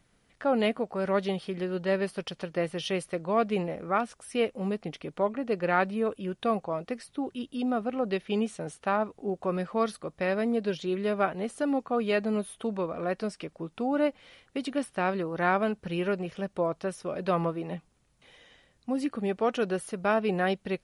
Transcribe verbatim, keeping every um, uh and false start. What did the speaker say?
Kao neko ko je rođen hiljadu devetsto četrdeset šeste. godine, Vasks je umetničke poglede gradio i u tom kontekstu i ima vrlo definisan stav u kome horsko pevanje doživljava ne samo kao jedan od stubova letonske kulture, već ga stavlja u ravan prirodnih lepota svoje domovine. Muzikom je počeo da se bavi najpre